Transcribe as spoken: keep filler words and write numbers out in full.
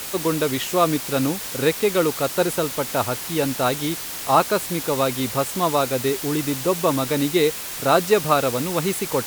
ಗೊಂಡ ವಿಶ್ವಾಮಿತ್ರನು ರೆಕ್ಕೆಗಳು ಕತ್ತರಿಸಲ್ಪಟ್ಟ ಹಕ್ಕಿಯಂತಾಗಿ ಆಕಸ್ಮಿಕವಾಗಿ ಭಸ್ಮವಾಗದೆ ಉಳಿದಿದ್ದೊಬ್ಬ ಮಗನಿಗೆ ರಾಜ್ಯಭಾರವನ್ನು ವಹಿಸಿಕೊಟ್ಟ.